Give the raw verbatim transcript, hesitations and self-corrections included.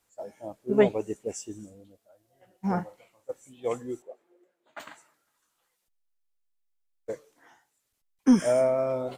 s'arrêter un peu, oui. On va déplacer le matériel. Ouais. On va faire plusieurs lieux, quoi. Ouais. euh...